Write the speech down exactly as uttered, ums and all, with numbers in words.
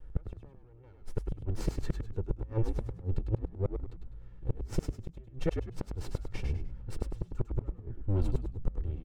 who was with the party